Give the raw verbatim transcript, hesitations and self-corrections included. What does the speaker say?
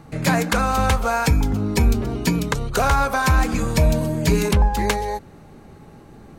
I cover, cover you, yeah.